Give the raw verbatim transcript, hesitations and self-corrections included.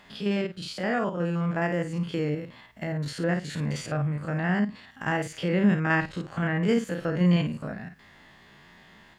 که بیشتر آقایون بعد از این که صورتشون اصلاح میکنن از کرم مرطوب کننده استفاده نمیکنن.